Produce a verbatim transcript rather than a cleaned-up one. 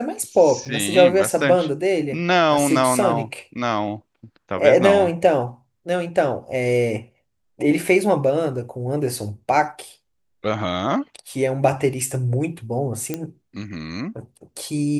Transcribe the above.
é mais pop, mas você já Sim, ouviu essa bastante. banda dele? A Não, Silk não, não, Sonic? não. Talvez É, não, não. então. Não, então. É, ele fez uma banda com o Anderson .Paak, Aham. que é um baterista muito bom, assim, Uhum.